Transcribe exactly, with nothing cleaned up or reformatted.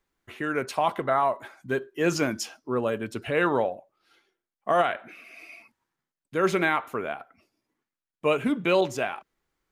here to talk about that isn't related to payroll? All right, there's an app for that. But who builds apps?